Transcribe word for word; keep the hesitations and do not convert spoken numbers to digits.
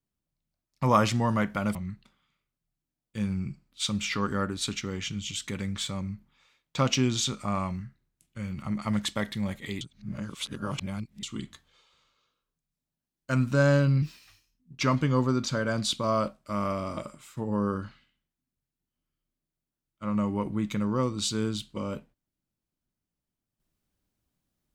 Elijah Moore might benefit from in some short yardage situations, just getting some touches. Um, and I'm I'm expecting like eight this week. And then jumping over the tight end spot uh, for, I don't know what week in a row this is, but